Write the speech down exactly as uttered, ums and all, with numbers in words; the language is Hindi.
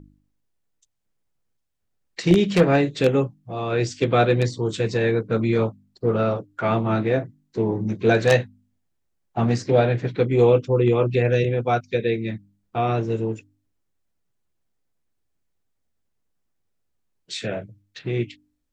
ठीक है भाई, चलो आ, इसके बारे में सोचा जाएगा कभी और। थोड़ा काम आ गया तो निकला जाए। हम इसके बारे में फिर कभी और थोड़ी और गहराई में बात करेंगे। हाँ जरूर। चलो ठीक।